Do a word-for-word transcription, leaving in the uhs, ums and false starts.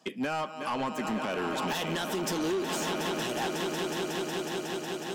No, I want the competitors. I had nothing to lose.